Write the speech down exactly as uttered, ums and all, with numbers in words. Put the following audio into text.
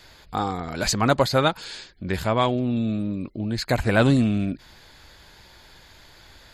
Uh, la semana pasada dejaba un, un escarcelado in,